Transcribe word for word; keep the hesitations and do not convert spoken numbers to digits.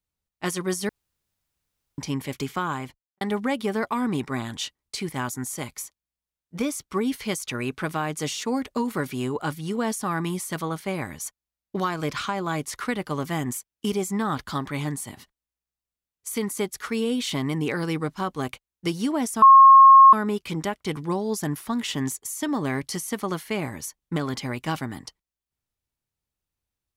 as a reserve nineteen fifty-five, and a regular Army branch, two thousand six. This brief history provides a short overview of U S Army civil affairs. While it highlights critical events, it is not comprehensive. Since its creation in the early Republic, the U S Army conducted roles and functions similar to civil affairs, military government.